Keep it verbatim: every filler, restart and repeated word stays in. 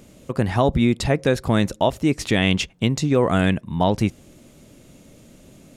It can help you take those coins off the exchange into your own multi